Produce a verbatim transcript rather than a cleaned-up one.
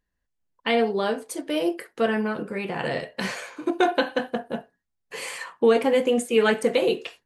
I love to bake, but I'm not great at it. What kind of things do you like to bake?